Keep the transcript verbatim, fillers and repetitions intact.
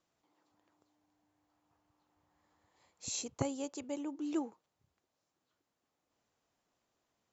считай я тебя люблю